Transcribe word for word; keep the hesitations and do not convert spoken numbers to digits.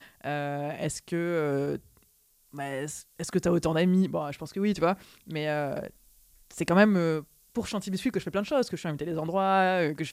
euh, Est-ce que euh, bah, est-ce que t'as autant d'amis? Bon, je pense que oui, tu vois. Mais euh, c'est quand même euh, pour Chantilly Biscuit que je fais plein de choses, que je suis invitée à des endroits, euh, que je